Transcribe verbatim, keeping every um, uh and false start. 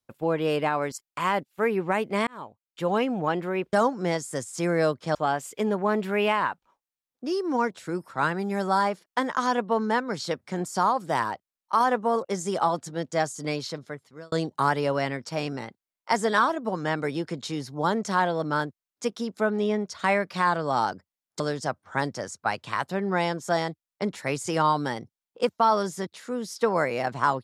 forty-eight hours ad-free right now. Join Wondery. Don't miss the Serial Killer Plus in the Wondery app. Need more true crime in your life? An Audible membership can solve that. Audible is the ultimate destination for thrilling audio entertainment. As an Audible member, you could choose one title a month to keep from the entire catalog. Killer's Apprentice by Katherine Ramsland and Tracy Ullman. It follows the true story of how